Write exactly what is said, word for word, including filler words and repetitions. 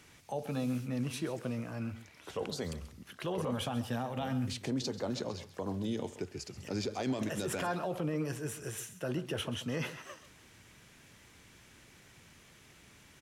Opening, nee, nicht Ski-Opening, ein... Closing. Closing oder? Wahrscheinlich, ja. Oder ein ich kenne mich da gar nicht aus, ich war noch nie auf der Piste. Also ich einmal mit es einer Band. Es ist kein Opening, es ist, es, da liegt ja schon Schnee.